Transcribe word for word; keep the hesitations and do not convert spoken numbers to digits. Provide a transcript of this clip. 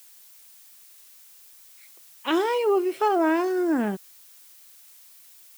Ah, eu ouvi falar.